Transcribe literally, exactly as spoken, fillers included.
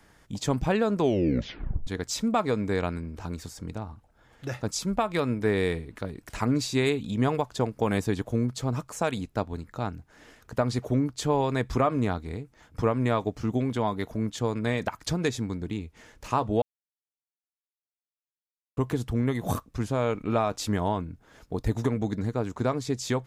이천팔 년도 저희가 친박연대라는 당이 있었습니다. 네. 그러니까 친박연대, 그러니까 당시에 이명박 정권에서 이제 공천 학살이 있다 보니까 그 당시 공천에 불합리하게, 불합리하고 불공정하게 공천에 낙천되신 분들이 다 모아 그렇게 해서 동력이 확 불살라지면 뭐 대구 경북이든 해가지고 그 당시에 지역